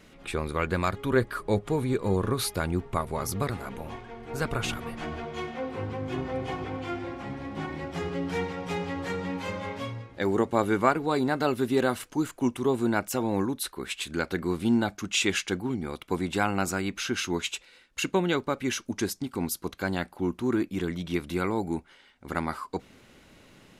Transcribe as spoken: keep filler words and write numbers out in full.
Ksiądz Waldemar Turek opowie o rozstaniu Pawła z Barnabą. Zapraszamy. Europa wywarła i nadal wywiera wpływ kulturowy na całą ludzkość, dlatego winna czuć się szczególnie odpowiedzialna za jej przyszłość, przypomniał papież uczestnikom spotkania Kultury i Religie w dialogu w ramach